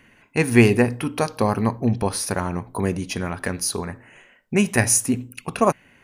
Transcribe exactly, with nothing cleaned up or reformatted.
e vede tutto attorno un po' strano, come dice nella canzone. Nei testi ho trovato